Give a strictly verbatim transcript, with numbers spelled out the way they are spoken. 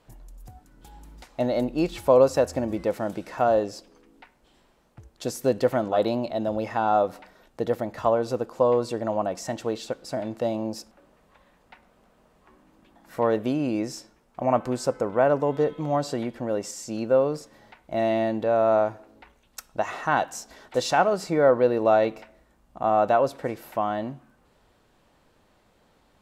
And, and each photo set's going to be different because just the different lighting, and then we have the different colors of the clothes. You're going to want to accentuate certain things. For these, I want to boost up the red a little bit more so you can really see those. And uh, the hats. The shadows here I really like. Uh, that was pretty fun.